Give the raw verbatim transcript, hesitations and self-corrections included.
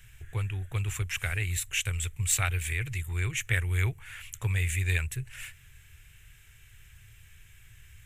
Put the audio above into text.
quando, quando o foi buscar. É isso que estamos a começar a ver, digo eu, espero eu, como é evidente.